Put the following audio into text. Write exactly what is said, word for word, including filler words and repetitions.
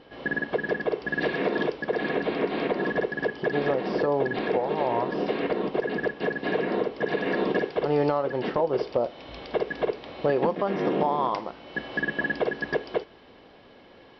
He's like so boss. I don't even know how to control this, but... Wait, what button's the bomb?